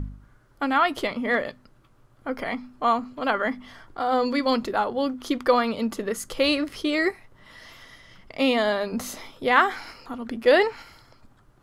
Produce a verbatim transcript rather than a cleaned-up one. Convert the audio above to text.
Oh, now I can't hear it. Okay, well, whatever. Um, we won't do that. We'll keep going into this cave here. And yeah, that'll be good.